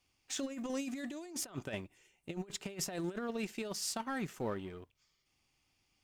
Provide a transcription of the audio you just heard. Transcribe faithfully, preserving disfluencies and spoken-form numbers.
actually believe you're doing something, in which case I literally feel sorry for you.